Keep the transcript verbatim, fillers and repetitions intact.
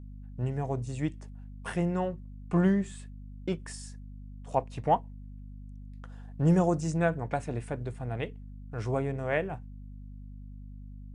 Numéro dix-huit, prénom plus X, trois petits points. Numéro dix-neuf, donc là c'est les fêtes de fin d'année. Joyeux Noël.